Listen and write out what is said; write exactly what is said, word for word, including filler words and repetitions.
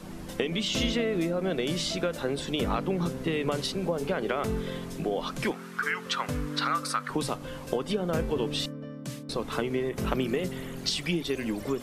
엠비씨 취재에 의하면 A씨가 단순히 아동학대만 신고한 게 아니라 뭐 학교, 교육청, 장학사, 교사 어디 하나 할 것 없이 담임의, 담임의 직위해제를 요구했다.